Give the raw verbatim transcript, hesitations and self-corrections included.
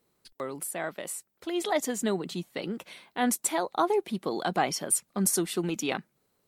World Service. Please let us know what you think and tell other people about us on social media.